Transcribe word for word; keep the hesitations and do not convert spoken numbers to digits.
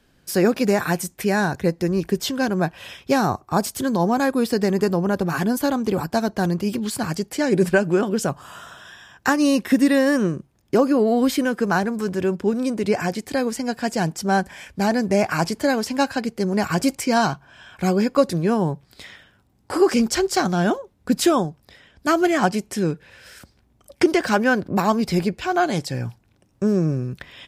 그래서 여기 내 아지트야. 그랬더니 그 친구가 하는 말, 야, 아지트는 너만 알고 있어야 되는데 너무나도 많은 사람들이 왔다 갔다 하는데 이게 무슨 아지트야? 이러더라고요. 그래서 아니 그들은 여기 오시는 그 많은 분들은 본인들이 아지트라고 생각하지 않지만 나는 내 아지트라고 생각하기 때문에 아지트야 라고 했거든요. 그거 괜찮지 않아요? 그쵸? 나만의 아지트. 근데 가면 마음이 되게 편안해져요. 음.